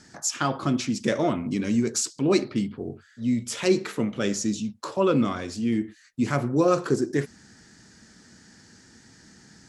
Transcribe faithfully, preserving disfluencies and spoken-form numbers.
That's how countries get on. You know, you exploit people, you take from places, you colonize, you, you have workers at different